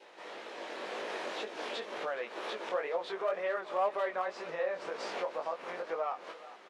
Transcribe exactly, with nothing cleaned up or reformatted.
Just, just pretty, just pretty. Also got in here as well, very nice in here, so let's drop the hood, look at that.